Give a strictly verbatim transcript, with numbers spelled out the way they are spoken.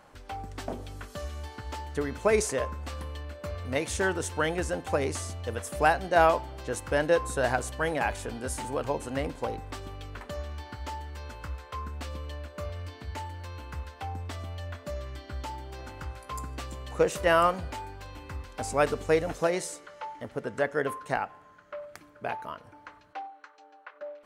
To replace it, make sure the spring is in place. If it's flattened out, just bend it so it has spring action. This is what holds the nameplate. Push down and slide the plate in place and put the decorative cap back on.